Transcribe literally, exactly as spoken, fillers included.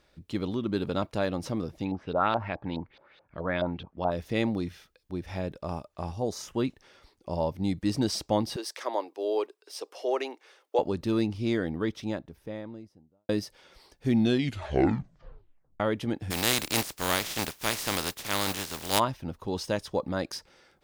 give a little bit of an update on some of the things that are happening around Y F M. We've we've had a, a whole suite of new business sponsors come on board, supporting what we're doing here and reaching out to families and those who need hope, encouragement, who need inspiration to face some of the challenges of life. And of course, that's what makes